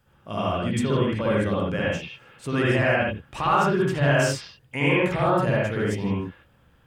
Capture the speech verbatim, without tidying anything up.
uh, utility players on the bench. So they had positive tests and contact tracing